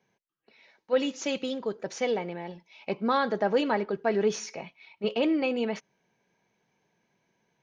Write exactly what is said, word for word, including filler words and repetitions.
Politsei pingutab selle nimel, et maandada võimalikult palju riske nii enne inimeste